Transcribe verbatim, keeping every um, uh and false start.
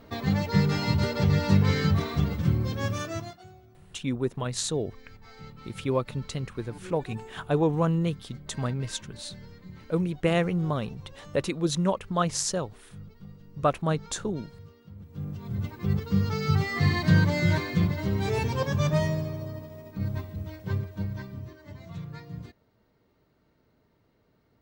To you with my sword. If you are content with a flogging, I will run naked to my mistress. Only bear in mind that it was not myself, but my tool.